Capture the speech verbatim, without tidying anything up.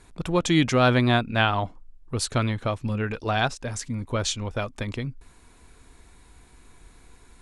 But what are you driving at now? Raskolnikov muttered at last, asking the question without thinking.